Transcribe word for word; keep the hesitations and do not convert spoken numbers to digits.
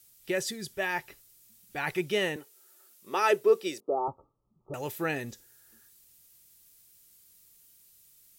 Guess who's back? Back again. My bookie's back. Tell a friend.